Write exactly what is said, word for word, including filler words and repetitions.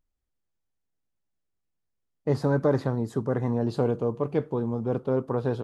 Eso me pareció a mí súper genial y sobre todo porque pudimos ver todo el proceso.